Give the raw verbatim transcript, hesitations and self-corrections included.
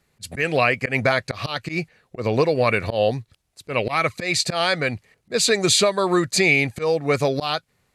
it's been like getting back to hockey with a little one at home. It's been a lot of FaceTime and missing the summer routine filled with a lot